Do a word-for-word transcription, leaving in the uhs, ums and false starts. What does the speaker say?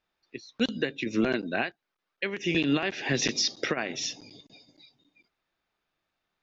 It's good that you've learned that everything in life has its price.